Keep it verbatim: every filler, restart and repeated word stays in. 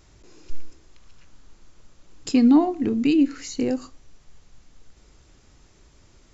кино люби их всех